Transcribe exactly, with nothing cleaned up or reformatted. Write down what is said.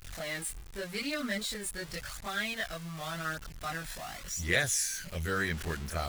plants, the video mentions the decline of monarch butterflies. Yes, a very important topic.